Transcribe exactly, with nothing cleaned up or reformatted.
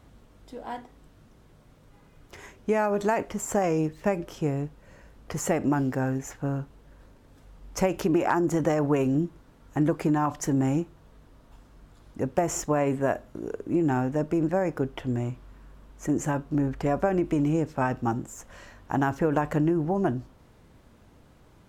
to add? Yeah, I would like to say thank you to Saint Mungo's for taking me under their wing and looking after me the best way that, you know, they've been very good to me since I've moved here. I've only been here five months and I feel like a new woman.